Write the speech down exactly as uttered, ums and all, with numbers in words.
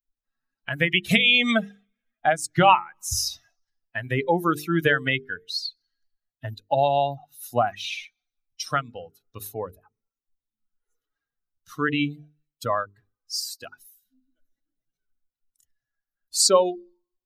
And they became as gods, and they overthrew their makers, and all flesh trembled before them. Pretty dark stuff. So,